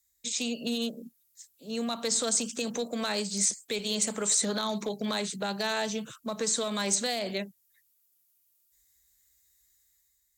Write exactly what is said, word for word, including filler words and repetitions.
em, em uma pessoa assim que tem um pouco mais de experiência profissional, um pouco mais de bagagem, uma pessoa mais velha?